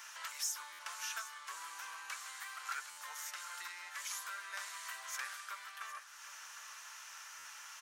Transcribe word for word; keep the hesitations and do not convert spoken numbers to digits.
Ils sont en chapeau, veulent profiter du soleil, faire comme toi.